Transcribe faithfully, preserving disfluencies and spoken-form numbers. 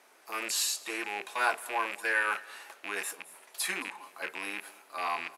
unstable platform there with two, I believe, um,